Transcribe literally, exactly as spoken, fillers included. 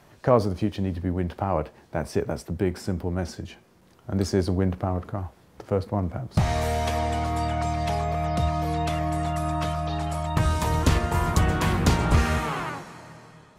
Cars of the future need to be wind-powered. That's it, that's the big, simple message. And this is a wind-powered car, the first one perhaps.